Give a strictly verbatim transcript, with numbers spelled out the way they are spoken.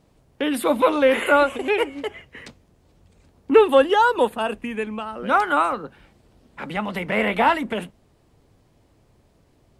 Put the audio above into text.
Il suo folletto. Non vogliamo farti del male. No, no. Abbiamo dei bei regali per